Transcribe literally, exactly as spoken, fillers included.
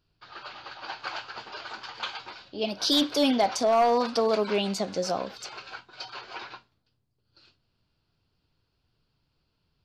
You're gonna keep doing that till all of the little greens have dissolved.